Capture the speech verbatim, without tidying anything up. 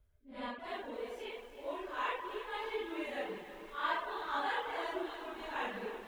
Doctor বলেছে ওর হাড় তিন মাসে জুড়ে যাবে আর ও আবার খেলাধুলা করতে পারবে।